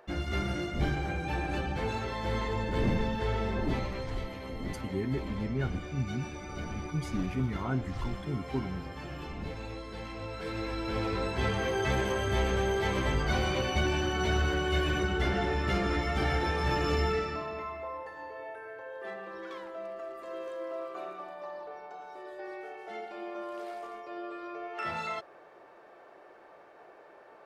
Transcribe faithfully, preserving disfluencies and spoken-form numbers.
Industriel, il est maire de Condy et conseiller général du canton de Collonges.